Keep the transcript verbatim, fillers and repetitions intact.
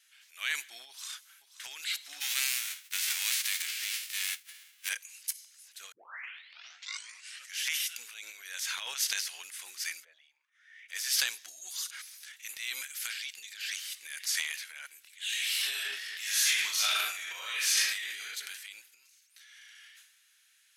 neuem Buch Tonspuren, das Haus der Geschichte. Äh, so. Geschichten bringen wir das Haus des Rundfunks in Berlin. Es ist ein Buch, in dem verschiedene Geschichten erzählt werden. Die Geschichte dieses imposanten Gebäudes, in dem wir uns befinden.